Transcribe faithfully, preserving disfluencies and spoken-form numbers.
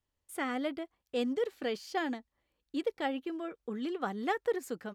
Salad എന്തൊരു fresh ആണ്; ഇത് കഴിക്കുമ്പോൾ ഉള്ളിൽ വല്ലാത്തൊരു സുഖം.